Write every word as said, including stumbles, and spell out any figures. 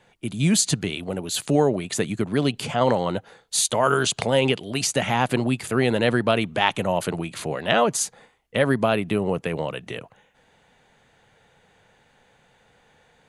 It used to be, when it was four weeks, that you could really count on starters playing at least a half in week three and then everybody backing off in week four. Now it's everybody doing what they want to do.